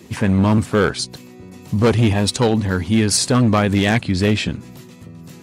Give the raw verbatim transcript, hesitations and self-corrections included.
and mum first. But he has told her he is stung by the accusation.